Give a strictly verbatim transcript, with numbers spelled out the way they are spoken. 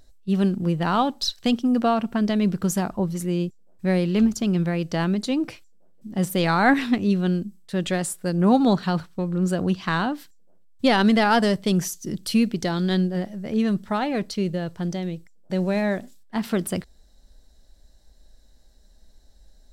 even without thinking about a pandemic, because they're obviously very limiting and very damaging, as they are, even to address the normal health problems that we have. Yeah, I mean, there are other things to, to be done. And uh, even prior to the pandemic, there were efforts like